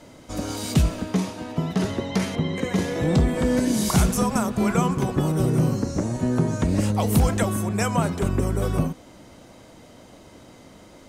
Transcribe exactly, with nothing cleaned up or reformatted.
Kanzonga kolombo mololo awufunda ufune mandondololo